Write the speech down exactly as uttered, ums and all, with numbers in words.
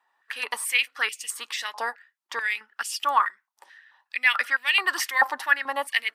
Locate a safe place to seek shelter during a storm. Now, if you're running to the store for twenty minutes and it